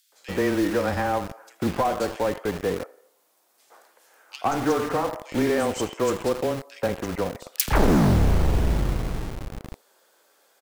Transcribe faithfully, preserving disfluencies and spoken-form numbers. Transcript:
data that you're going to have through projects like big data. I'm George Crump, lead analyst with Storage Switzerland. Thank you for joining us.